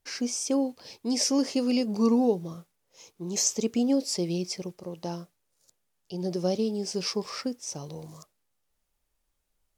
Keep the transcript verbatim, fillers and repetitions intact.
сел, не слыхивали грома, не встрепенется ветер у пруда, и на дворе не зашуршит солома.